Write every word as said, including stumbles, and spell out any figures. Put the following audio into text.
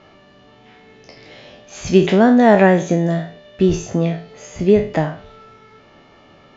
Светлана Разина, песня «Света».